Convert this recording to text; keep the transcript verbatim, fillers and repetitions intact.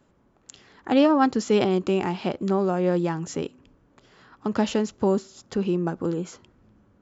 I didn't want to say anything I had no lawyer Yang said on questions posed to him by police